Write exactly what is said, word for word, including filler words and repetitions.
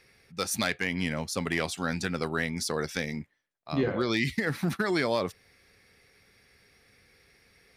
the sniping, you know, somebody else runs into the ring sort of thing. Uh, yeah. Really, really a lot of